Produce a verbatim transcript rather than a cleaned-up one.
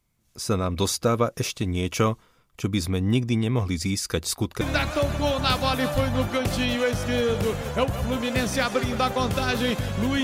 sa nám dostáva ešte niečo, čo by sme nikdy nemohli získať skutkami.